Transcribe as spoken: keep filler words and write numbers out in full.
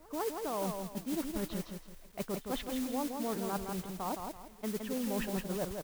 Quite so. Adidas purchased echoed questioning once more in lapsing into thought, and the chewing motion of the lips.